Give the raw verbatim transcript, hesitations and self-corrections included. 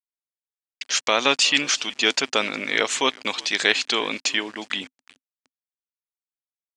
Spalatin studierte dann in Erfurt noch die Rechte und Theologie.